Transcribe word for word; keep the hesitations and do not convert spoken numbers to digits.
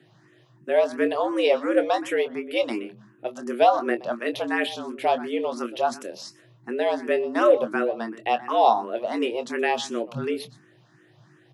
There has been only a rudimentary beginning of the development of international tribunals of justice, and there has been no development at all of any international police